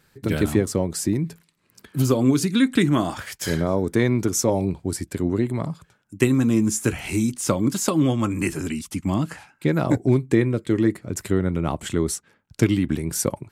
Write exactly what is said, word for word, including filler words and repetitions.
Genau. Die vier Songs sind? Der Song, der sie glücklich macht. Genau, dann der Song, der sie traurig macht. Dann wir nennen es der Hate-Song, der Song, den man nicht richtig mag. Genau, und dann natürlich als krönenden Abschluss der Lieblingssong.